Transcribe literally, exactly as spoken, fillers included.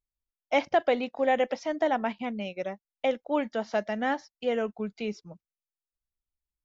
Esta película representa la magia negra, el culto a Satanás y el ocultismo.